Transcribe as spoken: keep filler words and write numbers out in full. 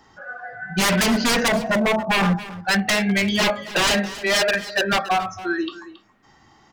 The Adventures of Sherlock Holmes contain many of Diane's favorite Sherlock Holmes stories.